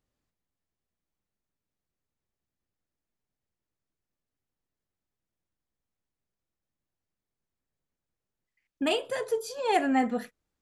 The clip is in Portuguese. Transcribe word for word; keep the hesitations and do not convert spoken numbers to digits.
Nem tanto dinheiro, né?